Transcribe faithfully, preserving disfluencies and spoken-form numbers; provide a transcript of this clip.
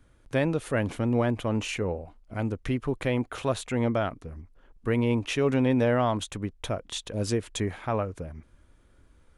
Then the Frenchmen went on shore, and the people came clustering about them, bringing children in their arms to be touched, as if to hallow them.